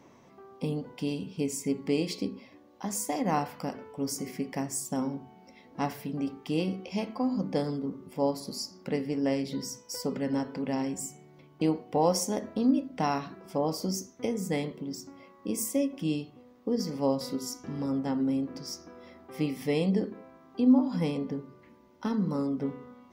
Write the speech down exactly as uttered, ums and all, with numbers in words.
em que recebeste a seráfica crucificação, a fim de que, recordando vossos privilégios sobrenaturais, eu possa imitar vossos exemplos e seguir os vossos mandamentos, vivendo e morrendo, amando